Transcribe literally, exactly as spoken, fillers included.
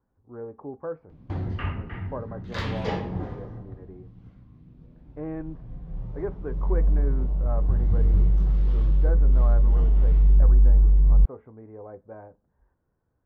really cool person. He's part of my general community. And I guess the quick news uh, for anybody who doesn't know, I haven't really said everything on social media like that.